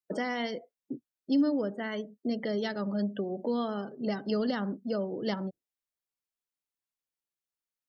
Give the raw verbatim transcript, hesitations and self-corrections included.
我在因为我在那个亚岗昆读过两有两有两年